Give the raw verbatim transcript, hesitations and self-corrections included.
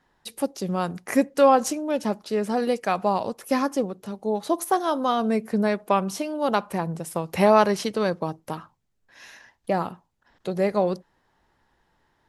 싶었지만 그 또한 식물 잡지에 살릴까 봐 어떻게 하지 못하고 속상한 마음에 그날 밤 식물 앞에 앉아서 대화를 시도해 보았다. 야, 너 내가 어,